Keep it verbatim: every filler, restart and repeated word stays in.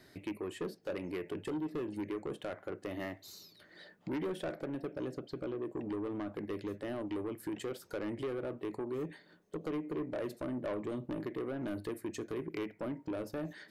की कोशिश करेंगे। तो जल्दी से इस वीडियो को स्टार्ट करते हैं। वीडियो स्टार्ट करने से पहले सबसे पहले देखो ग्लोबल मार्केट देख लेते हैं। और ग्लोबल फ्यूचर्स करंटली अगर आप देखोगे तो करीब करीब बाईस पॉइंट डाउ जोन्स नेगेटिव है, नैस्डैक फ्यूचर करीब आठ पॉइंट प्लस है।